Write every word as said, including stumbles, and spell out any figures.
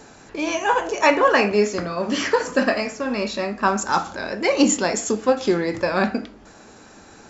you know I don't like this you know because the explanation comes after then it's like super curated [one]